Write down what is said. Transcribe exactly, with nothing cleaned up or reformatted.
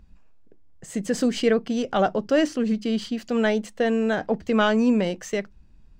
sice jsou široký, ale o to je složitější v tom najít ten optimální mix, jak